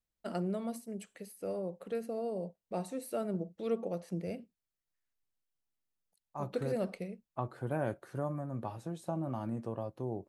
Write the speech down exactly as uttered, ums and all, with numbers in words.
안 넘었으면 좋겠어. 그래서 마술사는 못 부를 것 같은데. 아, 어떻게 그래, 생각해? 아, 그래. 그러면은 마술사는 아니더라도